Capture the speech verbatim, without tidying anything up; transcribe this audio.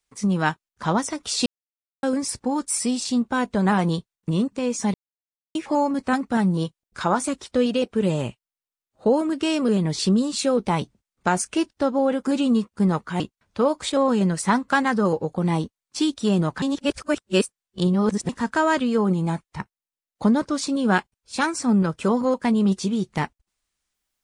つには川崎市タウンスポーツ推進パートナーに認定され、ユニフォーム短パンに川崎と入れプレー。ホームゲームへの市民招待、バスケットボールクリニックの会、トークショーへの参加などを行い、地域への会にゲストゲスト、イノーズに関わるようになった。この年にはシャンソンの強豪化に導いた。